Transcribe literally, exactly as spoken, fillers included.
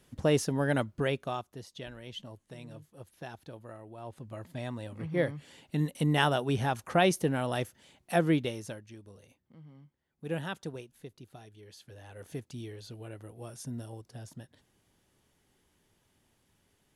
place, and we're going to break off this generational thing mm-hmm. of, of theft over our wealth of our family over mm-hmm. here. And and now that we have Christ in our life, every day is our Jubilee. Mm-hmm. We don't have to wait fifty-five years for that, or fifty years, or whatever it was in the Old Testament.